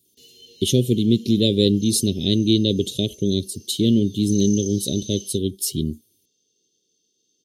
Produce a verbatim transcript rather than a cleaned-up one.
Ich hoffe, die Mitglieder werden dies nach eingehender Betrachtung akzeptieren und diesen Änderungsantrag zurückziehen.